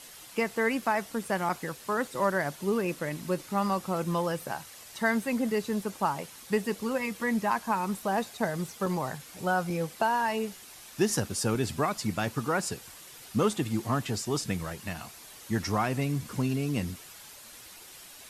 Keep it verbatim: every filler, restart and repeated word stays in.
Get thirty-five percent off your first order at Blue Apron with promo code Melissa. Terms and conditions apply. Visit blueapron.com slash terms for more. Love you. Bye. This episode is brought to you by Progressive. Most of you aren't just listening right now. You're driving, cleaning, and